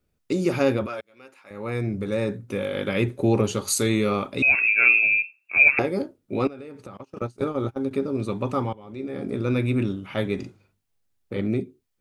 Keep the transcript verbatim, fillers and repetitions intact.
اي حاجه بقى، جماد، حيوان، بلاد، آه، لعيب كوره، شخصيه، اي حاجه. وانا ليا بتاع عشر اسئله ولا حاجه كده بنظبطها مع بعضينا، يعني اللي انا اجيب الحاجه دي. فاهمني؟